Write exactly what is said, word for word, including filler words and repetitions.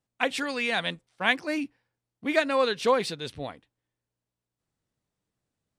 I truly am. And frankly, we got no other choice at this point.